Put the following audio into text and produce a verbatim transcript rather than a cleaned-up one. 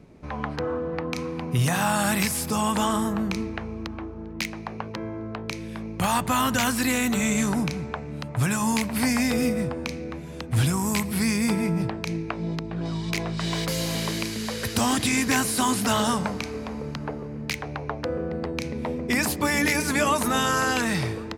Я арестован по подозрению в любви, в любви. Кто тебя создал из пыли звездной?